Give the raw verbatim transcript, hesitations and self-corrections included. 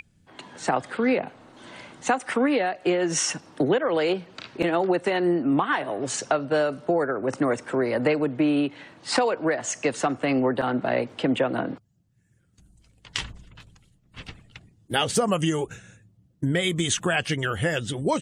South Korea. South Korea is literally, you know, within miles of the border with North Korea. They would be so at risk if something were done by Kim Jong-un. Now, some of you may be scratching your heads. What